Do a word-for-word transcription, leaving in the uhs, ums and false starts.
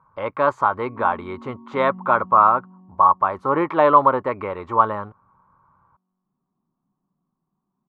एका सादे गाडयेचें चेंप काडपाक बापायचो रेट लायलो मरे त्या गॅरेजवाल्यान.